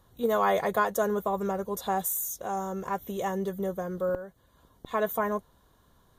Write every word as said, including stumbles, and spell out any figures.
you know, I, I got done with all the medical tests um, at the end of November, had a final